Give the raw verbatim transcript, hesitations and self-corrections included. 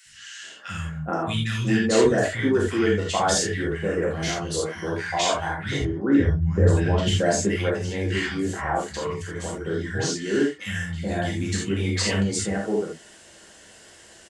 Um, we Um, know we that know two or that three two of or the three of five the that you five said that you you were were gonna study up right now on push those those hard, are actually they're real. ones They're that ones just that this resonate with resonated with you you and have for for twenty, thirty, forty twenty, thirty, years, forty years, and you can give and me you can give twenty me twenty examples of examples of